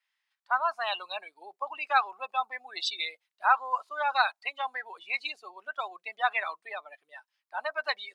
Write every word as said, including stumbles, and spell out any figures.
ဌာနဆိုင်ရာလုပ်ငန်းတွေကိုပုဂ္ဂလိကကိုလွှဲပြောင်းပေးမှုတွေရှိတယ်ဒါကိုအစိုးရကထိန်းချုပ်ပေးဖို့အရေးကြီးဆိုကိုလွှတ်တော်ကိုတင်ပြခဲ့တာကိုတွေ့ရပါတယ်ခင်ဗျာဒါနဲ့ပတ်သက်ပြီး